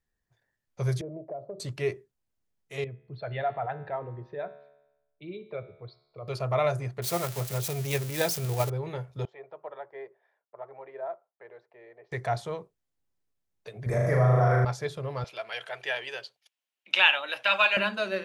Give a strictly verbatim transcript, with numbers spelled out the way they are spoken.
Entonces, yo en mi caso sí que, eh, pulsaría la palanca o lo que sea y trato, pues, trato de salvar a las diez personas, porque al final son diez vidas en lugar de una. Lo siento por la que por la que morirá, pero es que en este caso tendría que valorar más eso, ¿no? Más la mayor cantidad de vidas. Claro, lo estás valorando desde